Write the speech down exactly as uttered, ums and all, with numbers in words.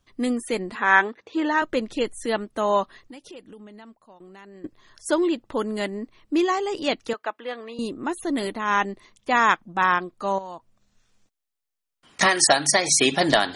หนึ่งเส้นทางที่ลาวเป็นเขตเสื่อมต่อในเขตลุ่มแม่น้ำของนั้นทรงฤทธิ์ผลเงินมีรายละเอียดเกี่ยวกับเรื่องนี้มาเสนอทานจากบางกอกท่านสอนไส้ศรีพันดอน